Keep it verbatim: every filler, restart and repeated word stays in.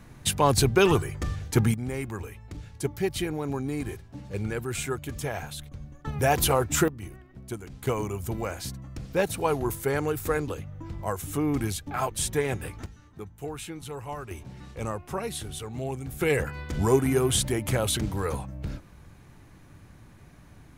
Responsibility to be neighborly, to pitch in when we're needed, and never shirk a task. That's our tribute to the Code of the West. That's why we're family-friendly. Our food is outstanding. The portions are hearty, and our prices are more than fair. Rodeo Steakhouse and Grill.